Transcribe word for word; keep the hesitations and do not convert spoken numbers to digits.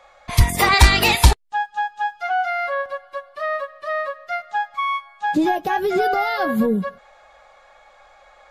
D J Kevin de novo.